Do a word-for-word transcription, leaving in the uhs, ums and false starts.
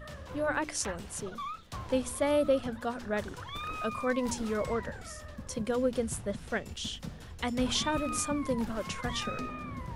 Your Excellency, they say they have got ready, according to your orders, to go against the French, and they shouted something about treachery.